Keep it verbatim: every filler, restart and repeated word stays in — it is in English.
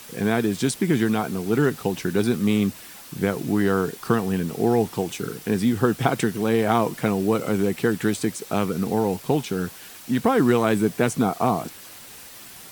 And that is, just because you're not in a literate culture doesn't mean that we are currently in an oral culture. And as you heard Patrick lay out kind of what are the characteristics of an oral culture, you probably realize that that's not us.